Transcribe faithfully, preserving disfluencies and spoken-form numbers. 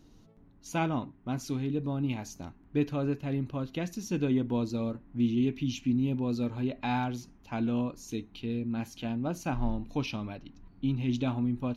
سلام، من سهیل بانی هستم. به تازه ترین پادکست صدای بازار ویژه پیشبینی بازارهای ارز، طلا، سکه، مسکن و سهام خوش آمدید. این هجدهمین پادکست